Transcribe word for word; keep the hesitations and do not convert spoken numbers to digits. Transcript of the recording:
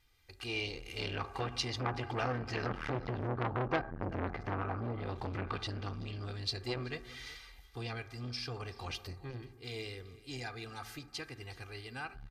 que eh, los coches matriculados entre dos fechas muy concretas, entre las que estaba la mía, yo compré el coche en dos mil nueve en septiembre, podía haber tenido un sobrecoste. Uh-huh. eh, y había una ficha que tenía que rellenar.